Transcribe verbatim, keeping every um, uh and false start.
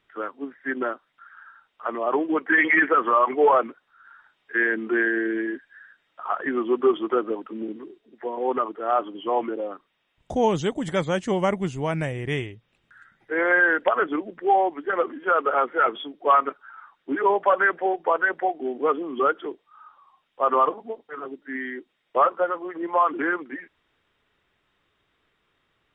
saka kusina anhu arongotengesa zvaangowana and izvo zvodo zvotadza kuti munhu upaona kuti haa zvinhu zvaomerana. Ko zvekudya zvacho vari kuzviwana here? Eh, pane zviri kupuwawo bichana bichana asi hazvisi kukwana. Uyewo panepo panepo gobwa zvinhu zvacho vanhu vari kumonera kuti vanotaka kunyima vanhu vembi